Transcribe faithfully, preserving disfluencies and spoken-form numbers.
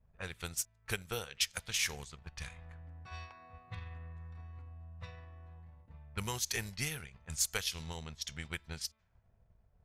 Elephants converge at the shores of the tank. The most endearing and special moments to be witnessed